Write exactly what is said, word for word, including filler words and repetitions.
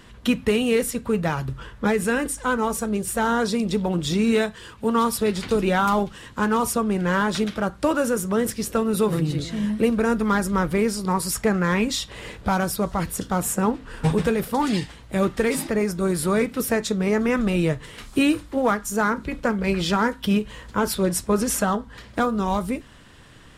que tem esse cuidado. Mas antes, a nossa mensagem de bom dia, o nosso editorial, a nossa homenagem para todas as mães que estão nos ouvindo. Lembrando mais uma vez os nossos canais para a sua participação. O telefone é o três três dois oito, sete seis seis seis. E o WhatsApp também já aqui à sua disposição é o nove